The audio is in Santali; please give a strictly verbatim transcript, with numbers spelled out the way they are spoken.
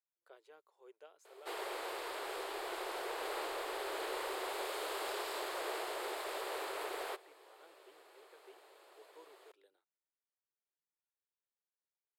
ᱠᱟᱡᱟᱠ ᱦᱚᱭᱫᱟᱜ ᱥᱟᱞᱟᱜ ᱢᱟᱨᱟᱝ ᱵᱤᱧ ᱧᱮᱞ ᱠᱟᱛᱮ ᱵᱚᱛᱚᱨ ᱩᱛᱟᱹᱨ ᱞᱮᱱᱟ ᱾